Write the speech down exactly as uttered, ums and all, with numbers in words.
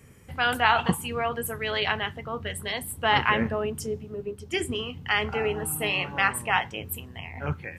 I found out that SeaWorld is a really unethical business, but okay. I'm going to be moving to Disney and doing the same mascot dancing there. Okay.